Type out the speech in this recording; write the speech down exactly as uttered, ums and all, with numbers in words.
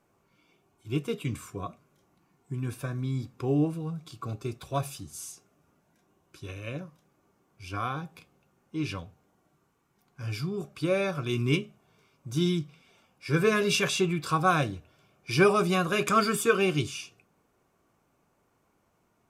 Il était une fois une famille pauvre qui comptait trois fils, Pierre, Jacques et Jean. Un jour, Pierre, l'aîné, dit « Je vais aller chercher du travail, je reviendrai quand je serai riche. »